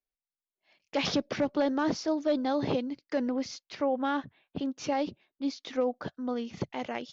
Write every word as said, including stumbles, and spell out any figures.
Gall y problemau sylfaenol hyn gynnwys trawma, heintiau, neu strôc ymhlith eraill.